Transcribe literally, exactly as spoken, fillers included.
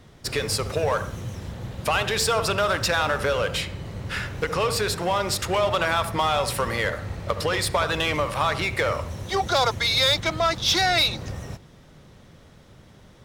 can support. Find yourselves another town or village. The closest one's twelve and a half miles from here. A place by the name of Hahiko. You gotta be yanking my chain!